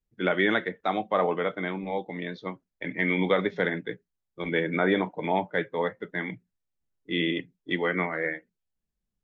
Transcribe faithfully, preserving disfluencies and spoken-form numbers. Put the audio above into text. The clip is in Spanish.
de la vida en la que estamos para volver a tener un nuevo comienzo en, en un lugar diferente, donde nadie nos conozca y todo este tema. Y, y bueno, eh,